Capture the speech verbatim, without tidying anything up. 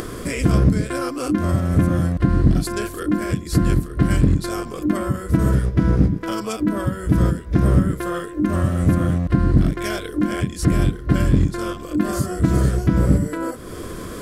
Ain't hoping I'm a pervert. I sniffer panties, sniffer panties. I'm a pervert. I'm a pervert, pervert, pervert. I got her panties, got her panties. I'm a pervert.